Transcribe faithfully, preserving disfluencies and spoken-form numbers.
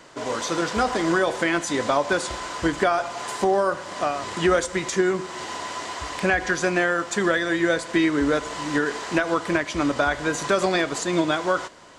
So there's nothing real fancy about this. We've got four uh, U S B two connectors in there, two regular U S B. We've got your network connection on the back of this. It does only have a single network.